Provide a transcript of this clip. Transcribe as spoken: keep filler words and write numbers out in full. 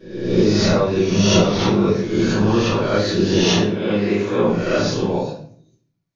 It's held in commercial exposition at a film festival.